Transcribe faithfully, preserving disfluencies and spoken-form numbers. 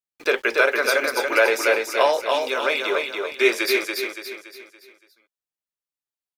Interpretar canciones populares en All India Radio desde su